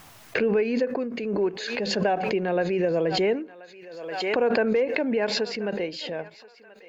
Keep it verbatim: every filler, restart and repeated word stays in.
proveir de continguts que s'adaptin a la vida de la gent, però també canviar-se a si mateixa.